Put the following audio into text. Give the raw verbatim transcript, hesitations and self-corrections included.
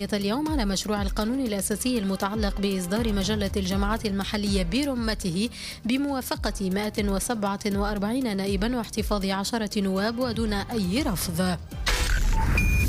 اليوم على مشروع القانون الأساسي المتعلق بإصدار مجلة الجماعات المحلية برمته بموافقة مئة وسبعة وأربعين نائبا واحتفاظ عشرة نواب ودون أي رفض.